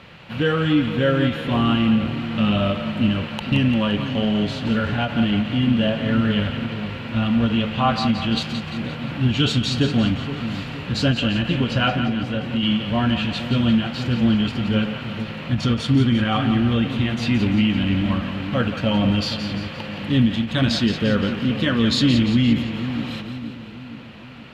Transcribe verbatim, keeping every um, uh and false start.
Very, very fine, uh, you know, pin-like holes that are happening in that area um, where the epoxy just, there's just some stippling, essentially. And I think what's happening is that the varnish is filling that stippling just a bit, and so it's smoothing it out, and you really can't see the weave anymore. Hard to tell on this image. You can kind of see it there, but you can't really see any weave.